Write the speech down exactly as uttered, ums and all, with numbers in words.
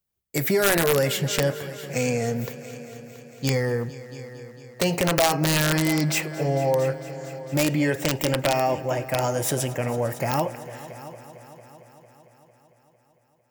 if you're in a relationship and you're thinking about marriage, or maybe you're thinking about like, oh, this isn't going to work out,